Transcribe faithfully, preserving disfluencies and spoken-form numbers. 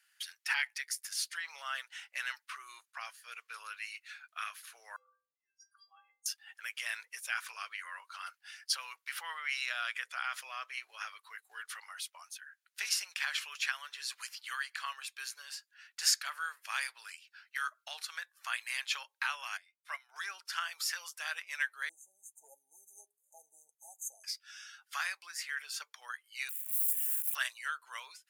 and tactics to streamline and improve profitability uh, for clients. And again, it's Afolabi Oralcon. So before we uh, get to Afolabi, we'll have a quick word from our sponsor. Facing cash flow challenges with your e-commerce business? Discover Viably, your ultimate financial ally. From real-time sales data integrations to immediate funding access, Viably is here to support you. Plan your growth